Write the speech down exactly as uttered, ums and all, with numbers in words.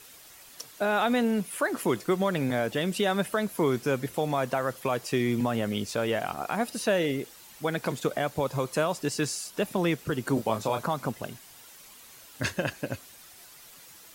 Uh, I'm in Frankfurt. Good morning, uh, James. Yeah, I'm in Frankfurt uh, before my direct flight to Miami. So yeah, I have to say, when it comes to airport hotels, this is definitely a pretty good one. So I can't complain.